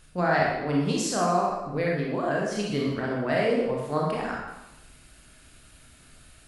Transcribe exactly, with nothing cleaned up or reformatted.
Why, when he saw where he was, he didn't run away or flunk out.